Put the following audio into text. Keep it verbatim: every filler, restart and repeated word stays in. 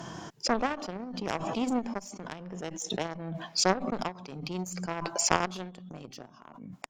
Soldaten, die auf diesen Posten eingesetzt werden, sollten auch den Dienstgrad Sergeant Major haben.